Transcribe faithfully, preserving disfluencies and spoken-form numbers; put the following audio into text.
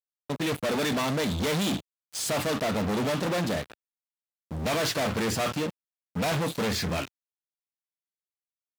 के लिए फरवरी माह में यही सफलता का गुरु मंत्र बन जाएगा। नमस्कार प्रिय साथियों, मैं हूं सुरेश श्रीवाल।